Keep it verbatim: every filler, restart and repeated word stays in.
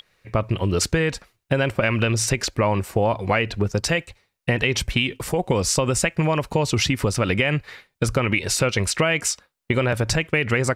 button on this build. And then for emblems, six brown, four white with attack, and H P focus. So the second one, of course, Urshifu as well again, is going to be Surging Strikes. You're going to have attack weight, Razor